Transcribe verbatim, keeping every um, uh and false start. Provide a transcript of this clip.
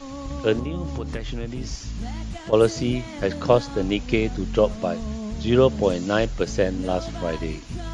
A new protectionist policy has caused the Nikkei to drop by zero point nine percent last Friday.